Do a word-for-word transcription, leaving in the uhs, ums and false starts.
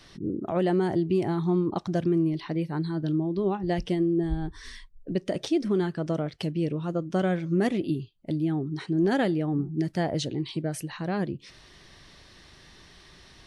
علماء البيئة هم أقدر مني الحديث عن هذا الموضوع، لكن بالتأكيد هناك ضرر كبير، وهذا الضرر مرئي اليوم. نحن نرى اليوم نتائج الانحباس الحراري.